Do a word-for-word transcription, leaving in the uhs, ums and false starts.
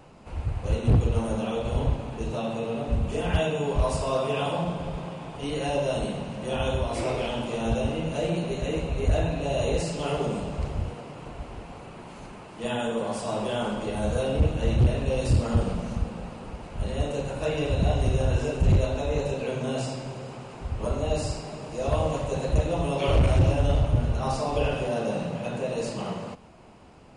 وإن كلما دعوتهم لتغفر لهم جعلوا أصابعهم في آذانهم جعلوا أصابعهم في آذانهم أي لئلا يسمعون جعلوا أصابعهم في آذانهم أي لئلا يسمعون. يعني أنت تخيل الآن إذا نزلت إلى قرية تدعو الناس والناس يرونك تتكلم ويضعون أصابع في آذانهم حتى لا يسمعون.